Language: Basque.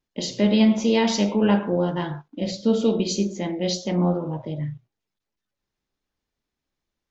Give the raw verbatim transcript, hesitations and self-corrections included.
Esperientzia sekulakoa da, ez duzu bizitzen beste modu batera.